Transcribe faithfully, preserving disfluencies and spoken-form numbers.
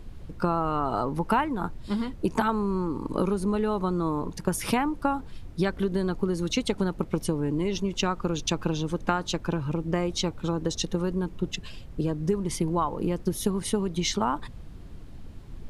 така вокальна, угу. і там розмальовано така схемка, як людина коли звучить, як вона пропрацьовує нижню чакру, чакра живота, чакра грудей, чакра де щитовидна. Тут я дивлюся і вау, я до всього-всього дійшла.